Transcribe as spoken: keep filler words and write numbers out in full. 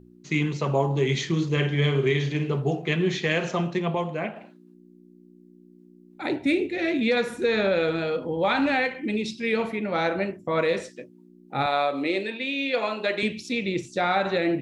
seems about the issues that you have raised in the book. Can you share something about that? I think, uh, yes, uh, one at Ministry of Environment Forest, uh, mainly on the deep sea discharge and